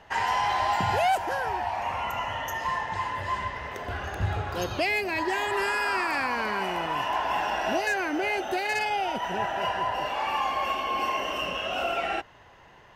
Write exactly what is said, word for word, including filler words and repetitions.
¡Le pega, Yana! ¡Nuevamente!